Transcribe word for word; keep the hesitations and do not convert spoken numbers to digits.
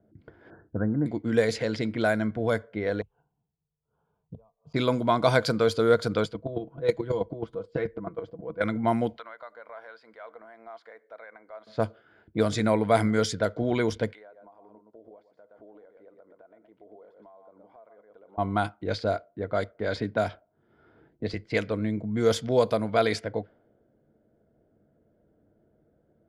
Jotenkin niin kuin yleishelsinkiläinen puhekieli. Silloin kun mä oon kahdeksantoista yhdeksäntoista, ku, ei kun joo, kuusitoista seitsemäntoista-vuotiaana, kun mä oon muuttanut ekan kerran Helsinkiin, alkanut hengaa skeittareiden kanssa, niin on siinä ollut vähän myös sitä kuuliustekijää, että mä haluan puhua sitä kuulijakieltä, mitä nekin puhuu, ja mä oon alkanut harjoittelemaan mä ja sä ja kaikkea sitä. Ja sitten sieltä on niin kuin myös vuotanut välistä koko